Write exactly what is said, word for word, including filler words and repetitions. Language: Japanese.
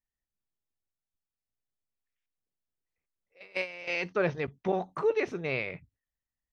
えーっとですね、僕ですね、